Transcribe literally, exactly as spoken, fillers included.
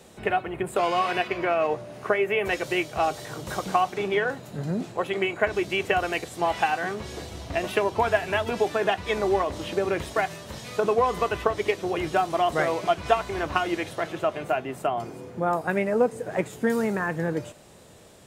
Get up and you can solo, and that can go crazy and make a big uh, cacophony here, mm-hmm. or she can be incredibly detailed and make a small pattern. And she'll record that, and that loop will play back in the world, so she'll be able to express. So the world's both a trophy case for what you've done, but also right. a document of how you've expressed yourself inside these songs. Well, I mean, it looks extremely imaginative.